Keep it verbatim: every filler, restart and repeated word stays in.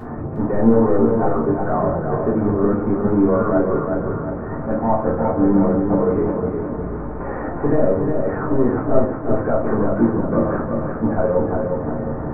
Daniel Rose, African scholar at the City University of New York, and author of numerous publications. Today, we will discuss the recent book entitled